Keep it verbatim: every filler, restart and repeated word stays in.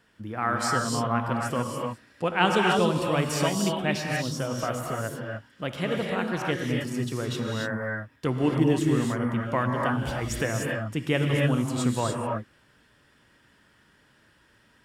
the arse and all that kind of stuff. But as I was going through, I had so many questions myself as to, like, how did the Packers get them into a situation where there would be this rumour that they burned the damn place down to get enough money to survive?